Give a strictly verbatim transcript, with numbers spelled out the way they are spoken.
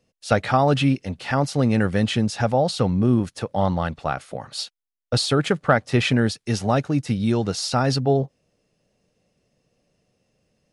Psychology and counseling interventions have also moved to online platforms. A search of practitioners is likely to yield a sizable